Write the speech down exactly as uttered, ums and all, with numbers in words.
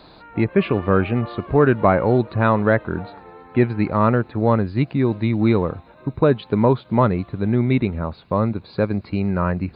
The official version, supported by Old Town Records, gives the honor to one Ezekiel D. Wheeler, who pledged the most money to the new Meeting House Fund of seventeen ninety-three.